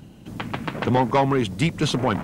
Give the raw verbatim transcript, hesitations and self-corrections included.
To Montgomery's deep disappointment,